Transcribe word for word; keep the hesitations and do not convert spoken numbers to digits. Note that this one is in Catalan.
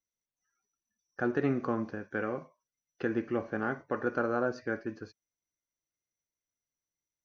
Cal tenir en compte, però, que el diclofenac pot retardar la cicatrització.